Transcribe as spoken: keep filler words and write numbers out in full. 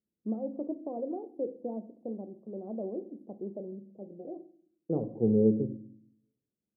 Mas, de qualquer forma, você, você acha que você não vai comer nada hoje? Você tá pensando em ficar de boa? Não, comer eu tô...